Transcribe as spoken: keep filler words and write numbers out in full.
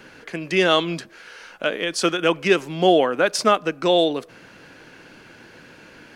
condemned uh, so that they'll give more. That's not the goal of